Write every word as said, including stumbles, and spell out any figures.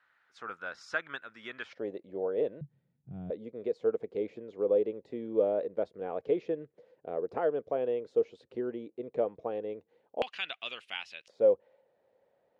sort of the segment of the industry that you're in. Uh, you can get certifications relating to uh, investment allocation, uh, retirement planning, Social Security, income planning, all kind of other facets. So